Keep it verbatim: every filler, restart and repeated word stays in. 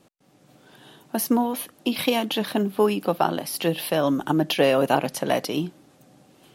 Oes modd i chi edrych yn fwy gofalus drwy'r ffilm am y dre oedd ar y teledu?